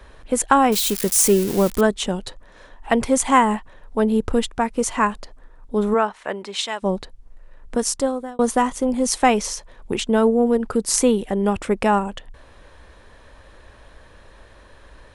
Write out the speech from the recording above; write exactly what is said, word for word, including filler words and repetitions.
His eyes, she could see, were bloodshot, and his hair, when he pushed back his hat, was rough and dishevelled. But still there was that in his face which no woman could see and not regard.